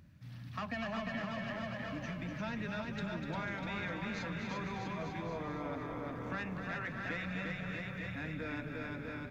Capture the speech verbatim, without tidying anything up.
How can I help you? Would you be kind enough to wire me a recent photo of your uh, friend Eric Damien and uh, uh,